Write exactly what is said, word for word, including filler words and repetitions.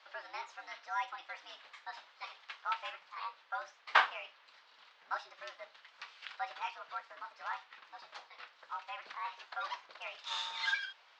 Approve the minutes from the July twenty-first meeting. Motion. Second. All in favor? Aye. Opposed? Carried. Motion to approve the budget and actual reports for the month of July. Motion. Second. All in favor? Aye. Opposed? Carried.